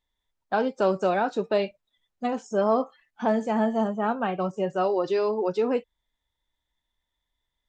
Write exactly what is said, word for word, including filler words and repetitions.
然后就走走，然后除非那个时候很想很想很想要买东西的时候，我就我就会